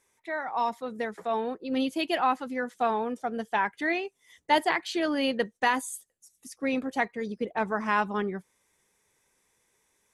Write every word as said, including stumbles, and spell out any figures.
off of their phone, when you take it off of your phone from the factory, that's actually the best screen protector you could ever have on your phone.